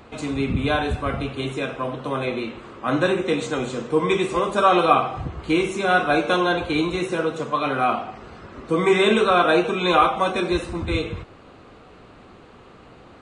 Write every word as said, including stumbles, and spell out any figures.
BRS party KCR ప్రభుత్వం అనేది అందరికీ తెలిసిన విషయం. తొమ్మిది సంవత్సరాలుగా కేసీఆర్ రైతాంగానికి ఏం చేశాడో చెప్పగలడా? తొమ్మిదేళ్లుగా రైతుల్ని ఆత్మహత్యలు చేసుకుంటే